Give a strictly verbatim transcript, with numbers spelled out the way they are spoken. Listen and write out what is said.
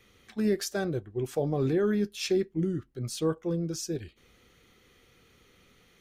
extended will form a lariat-shaped loop encircling the city.